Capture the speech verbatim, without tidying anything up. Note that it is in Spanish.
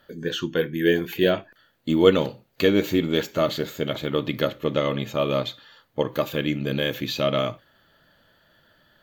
de supervivencia. Y bueno, ¿qué decir de estas escenas eróticas protagonizadas por Catherine Deneuve y Sarah